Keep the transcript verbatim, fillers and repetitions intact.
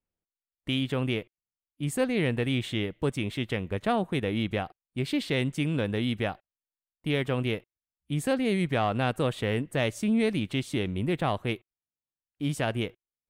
第一重点，以色列人的历史不仅是整个召会的预表，也是神经纶的预表。第二重点，以色列预表那做神在新约里之选民的召会。一小点，